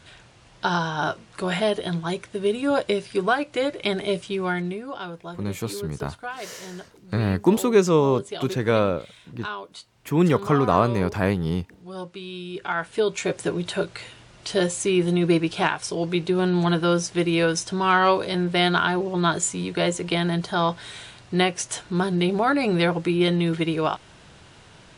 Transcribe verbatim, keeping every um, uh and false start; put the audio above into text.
Uh, go ahead and like the video if you liked it, and if you are new, I would love it if you would subscribe. 네, 꿈속에서 또 제가 좋은 역할로 나왔네요. 다행히. Will be our field trip that we took to see the new baby calf. So we'll be doing one of those videos tomorrow, and then I will not see you guys again until next Monday morning. There will be a new video up.